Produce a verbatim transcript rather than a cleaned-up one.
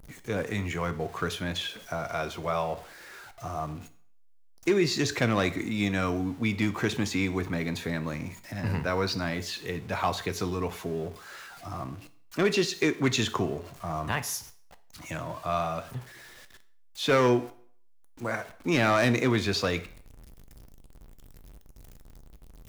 uh, enjoyable Christmas uh, as well. Um, it was just kind of like, you know, we do Christmas Eve with Megan's family, and mm-hmm. that was nice. It, the house gets a little full, um, which is it, which is cool. Um, nice. You know, uh, so, well, you know, and it was just like,